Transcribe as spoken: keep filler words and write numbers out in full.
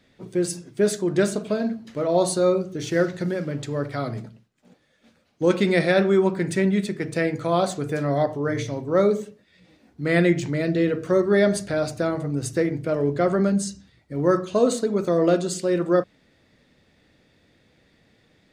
fiscal discipline, but also the shared commitment to our county. Looking ahead, we will continue to contain costs within our operational growth, manage mandated programs passed down from the state and federal governments, and work closely with our legislative representatives